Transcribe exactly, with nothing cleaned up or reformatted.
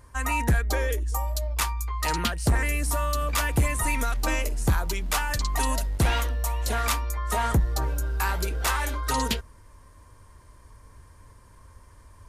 I need that bass. And my chain so bright, can't see my face. I be riding through the town, town, town. I be riding through the